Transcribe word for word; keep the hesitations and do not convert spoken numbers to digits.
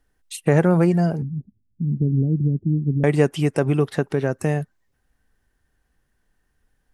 शहर में वही ना, जब लाइट जाती है जब लाइट जाती है तभी लोग छत पे जाते हैं।